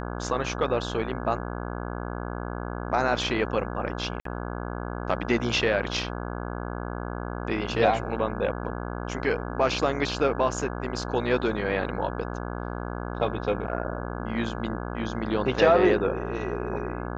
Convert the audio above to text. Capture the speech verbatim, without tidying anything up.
sana şu kadar söyleyeyim, ben ben her şeyi yaparım para için ya. Tabii dediğin şey hariç. Dediğin şey hariç, bunu ben de yapmam. Çünkü başlangıçta bahsettiğimiz konuya dönüyor yani muhabbet. Tabii tabii. yüz bin, yüz milyon T L'ye dönüyor.